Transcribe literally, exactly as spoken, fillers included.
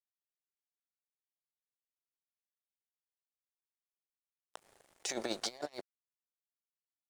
To begin a